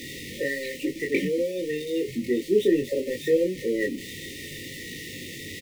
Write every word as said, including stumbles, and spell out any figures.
eh, que se generó de, de uso de información eh,